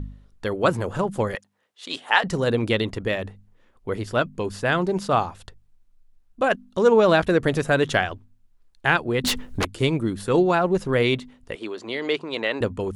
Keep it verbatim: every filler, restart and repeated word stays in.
There was no help for it. She had to let him get into bed, where he slept both sound and soft. But a little while after, the princess had a child, at which the king grew so wild with rage that he was near making an end of both